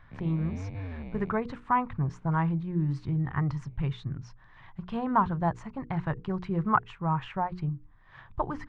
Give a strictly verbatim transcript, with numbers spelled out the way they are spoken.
themes with a greater frankness than I had used in Anticipations, and came out of that second effort guilty of much rash writing, but with